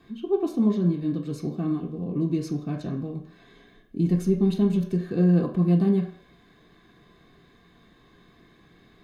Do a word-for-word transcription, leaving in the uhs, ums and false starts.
że po prostu może, nie wiem, dobrze słucham, albo lubię słuchać, albo... I tak sobie pomyślałam, że w tych opowiadaniach